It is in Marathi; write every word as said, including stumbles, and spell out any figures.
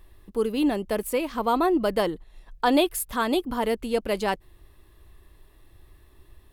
पूर्वी नंतरचे हवामान बदल अनेक स्थानिक भारतीय प्रजातीं